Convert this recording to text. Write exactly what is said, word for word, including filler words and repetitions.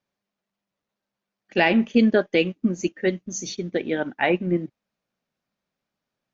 Kleinkinder denken, sie könnten sich hinter ihren eigenen